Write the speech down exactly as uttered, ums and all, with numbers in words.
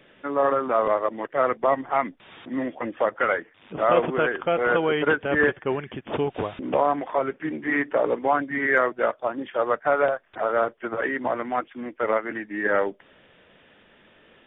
لړل هغه موټر بم هم نوم خنفا کړی. تاسو ته وایي چې تاسو کوونکي څوک و؟ دا مخالفین دي، طالبان دي او د افغاني شبکه ده. هغه ابتدایي معلومات چې موږ ته راغلي دي او